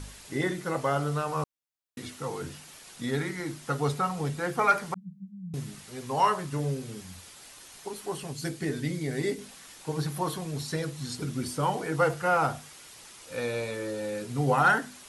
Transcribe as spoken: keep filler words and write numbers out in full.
Ele trabalha na Amazônia hoje. E ele está gostando muito. Ele fala que vai um enorme de um... como se fosse um Zeppelin aí, como se fosse um centro de distribuição. Ele vai ficar é, no ar